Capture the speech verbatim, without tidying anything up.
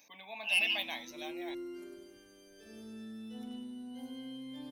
คุณนึกว่ามันจะไม่ไปไหนซะแล้วเนี่ย